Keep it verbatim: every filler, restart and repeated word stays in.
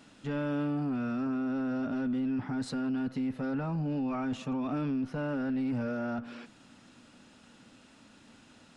جاء بالحسنة فله عشر أمثالها